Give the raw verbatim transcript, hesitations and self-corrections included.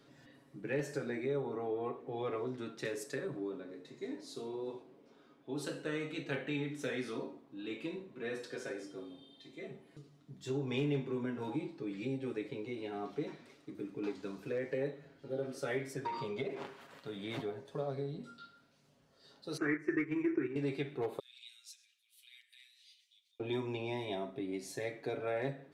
Breast अलग है और ओवरऑल जो चेस्ट है वो अलग है, ठीक है। सो हो सकता है कि अड़तीस साइज हो लेकिन ब्रेस्ट का साइज कम हो, ठीक है। जो मेन इम्प्रूवमेंट होगी तो ये जो देखेंगे यहाँ पे ये बिल्कुल एकदम फ्लैट है। अगर हम साइड से देखेंगे तो ये जो है थोड़ा आगे ये सो so, साइड से देखेंगे तो ये देखिए प्रोफाइल यहाँ से बिल्कुल फ्लैट है, वॉल्यूम नहीं है, यहाँ पे ये सैग कर रहा है